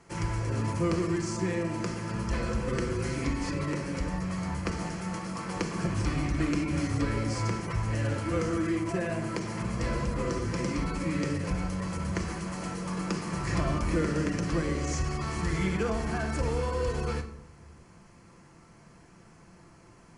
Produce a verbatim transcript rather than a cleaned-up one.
Every sin, every tear, completely erased every death, every fear. Conquered grace, freedom has opened.